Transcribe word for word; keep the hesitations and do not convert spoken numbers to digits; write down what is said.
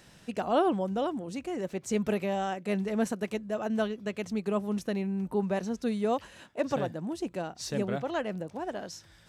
ficava en el món de la música i de fet sempre que, que hem estat aquest, davant d'aquests micròfons tenint converses tu i jo hem parlat sí. de música sempre. I avui parlarem de quadres.